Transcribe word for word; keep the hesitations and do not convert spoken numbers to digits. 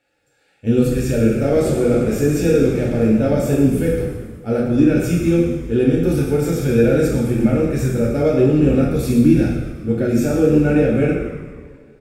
en los que se alertaba sobre la presencia de lo que aparentaba ser un feto. Al acudir al sitio, elementos de fuerzas federales confirmaron que se trataba de un neonato sin vida, localizado en un área verde